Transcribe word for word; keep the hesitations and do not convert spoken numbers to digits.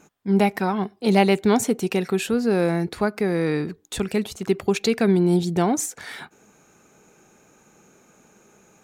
D'accord et l'allaitement, c'était quelque chose, heu, toi, que sur lequel tu t'étais projetée comme une évidence?